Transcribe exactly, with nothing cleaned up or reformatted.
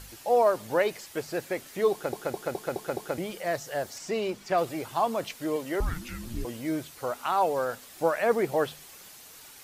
or brake-specific fuel con con con con con con B S F C tells you how much fuel your engine will use per hour for every horse